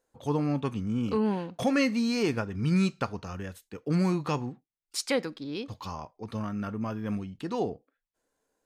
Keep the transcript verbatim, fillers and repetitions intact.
子供の時に、うん、コメディ映画で見に行ったことあるやつって思い浮かぶ？ちっちゃい時とか大人になるまででもいいけど、